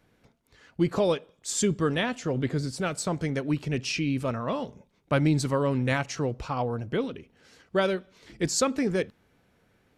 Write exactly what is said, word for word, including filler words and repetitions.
We call it supernatural because it's not something that we can achieve on our own by means of our own natural power and ability. Rather, it's something that